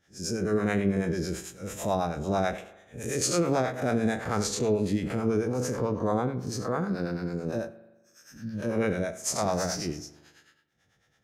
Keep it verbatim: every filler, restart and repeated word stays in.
This is the remaining energies of, of five. Like, it's sort of like kind of that kind of spongy, kind of, what's it called, grind? Is it grind? No, no, no, no, no. That, whatever that style that is.